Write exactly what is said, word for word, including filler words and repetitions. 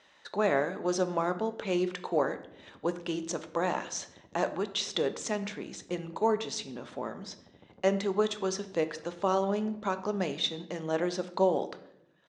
Square was a marble-paved court with gates of brass, at which stood sentries in gorgeous uniforms, and to which was affixed the following proclamation in letters of gold: